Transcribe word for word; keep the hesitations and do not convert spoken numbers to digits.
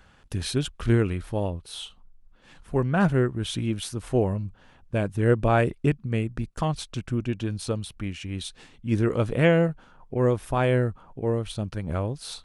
This is clearly false. For matter receives the form that thereby it may be constituted in some species, either of air, or of fire, or of something else,